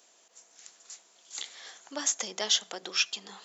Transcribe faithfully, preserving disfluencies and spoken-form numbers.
баста и даша пушкина